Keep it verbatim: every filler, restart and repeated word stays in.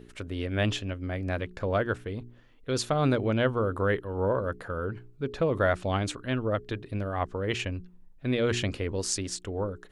After the invention of magnetic telegraphy, it was found that whenever a great aurora occurred, the telegraph lines were interrupted in their operation and the ocean cables ceased to work.